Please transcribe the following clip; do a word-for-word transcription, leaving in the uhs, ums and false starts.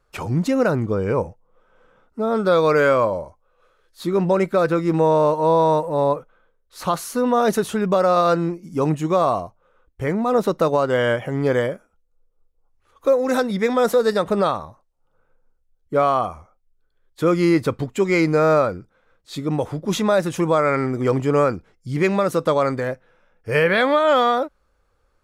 경쟁을 한 거예요. 난다 그래요. 지금 보니까 저기 뭐 어, 어, 사스마에서 출발한 영주가 백만 원 썼다고 하대, 행렬에. 그럼 우리 한 이백만 원 써야 되지 않겠나? 야, 저기 저 북쪽에 있는 지금 뭐 후쿠시마에서 출발하는 영주는 이백만 원 썼다고 하는데, 이백만 원?